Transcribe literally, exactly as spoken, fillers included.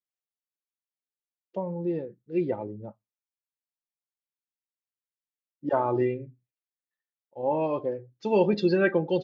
棒链那个哑铃啊，哑铃。哦，OK，这个会出现在公共